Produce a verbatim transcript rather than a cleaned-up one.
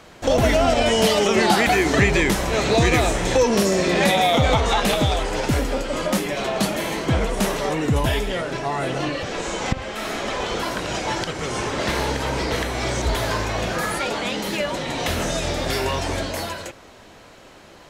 Oh my God! Redo, redo, redo. Boom! There you go. All right. Say thank you. You're welcome.